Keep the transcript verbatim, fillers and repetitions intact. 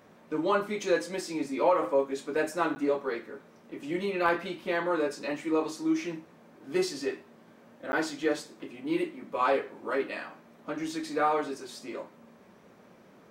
The one feature that's missing is the autofocus, but that's not a deal breaker. If you need an I P camera that's an entry-level solution, this is it. And I suggest if you need it, you buy it right now. one hundred sixty dollars, it's a steal.